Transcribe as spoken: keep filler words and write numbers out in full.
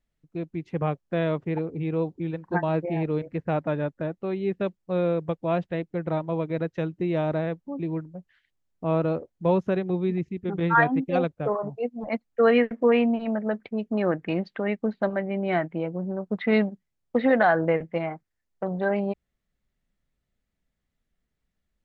के पीछे भागता है और फिर हीरो विलन को हाँ मार जी, के हाँ हीरोइन जी। के साथ आ जाता है। तो ये सब अ, बकवास टाइप का ड्रामा वगैरह चलते ही आ रहा है बॉलीवुड में। और बहुत सारी मूवीज इसी पे बेस्ड हाँ, रहती है। क्या इनकी लगता है आपको? स्टोरी स्टोरी कोई नहीं, मतलब ठीक नहीं होती स्टोरी, कुछ समझ ही नहीं आती है, कुछ ना कुछ भी कुछ भी डाल देते हैं। तो जो ये